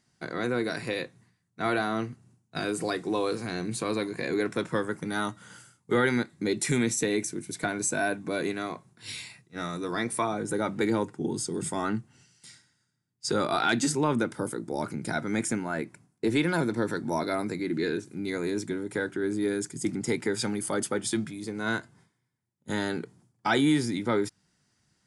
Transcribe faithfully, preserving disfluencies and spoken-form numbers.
I think I got hit. Now we're down as like low as him. So I was like, okay, we gotta play perfectly now. We already made two mistakes, which was kind of sad, but you know, you know the rank fives, they got big health pools, so we're fine. So uh, I just love that perfect blocking cap. It makes him like, if he didn't have the perfect block, I don't think he'd be as, nearly as good of a character as he is, because he can take care of so many fights by just abusing that. And I use, you probably